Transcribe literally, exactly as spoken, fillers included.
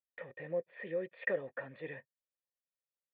とても強い力を感じる。